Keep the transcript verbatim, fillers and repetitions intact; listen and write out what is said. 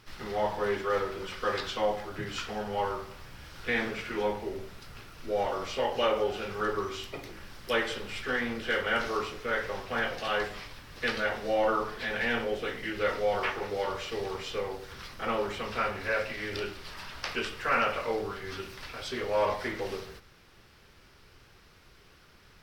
and walkways rather than spreading salt to reduce stormwater damage to local water. Salt levels in rivers, lakes, and streams have an adverse effect on plant life in that water and animals that use that water for a water source. So I know there's sometimes you have to use it. Just try not to overuse it. I see a lot of people that